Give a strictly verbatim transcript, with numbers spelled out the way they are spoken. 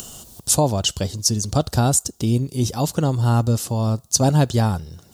Vorwort sprechen zu diesem Podcast, den ich aufgenommen habe vor zweieinhalb Jahren.